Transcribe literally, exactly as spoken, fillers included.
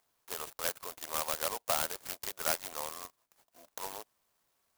e lo spread continuava a galoppare finché Draghi non